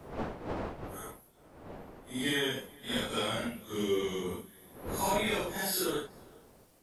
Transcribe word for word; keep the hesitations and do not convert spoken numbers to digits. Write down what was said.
이게 약간 그 커리어 패스를